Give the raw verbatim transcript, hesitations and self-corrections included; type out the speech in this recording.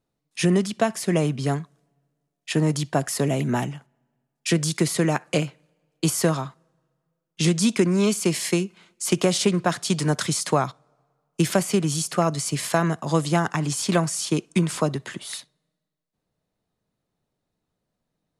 Je ne dis pas que cela est bien, je ne dis pas que cela est mal. Je dis que cela est et sera. Je dis que nier ces faits, c'est cacher une partie de notre histoire. Effacer les histoires de ces femmes revient à les silencier une fois de plus.